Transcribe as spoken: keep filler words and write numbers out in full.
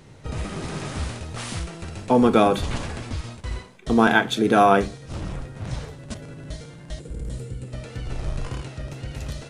Oh my god. I might actually die.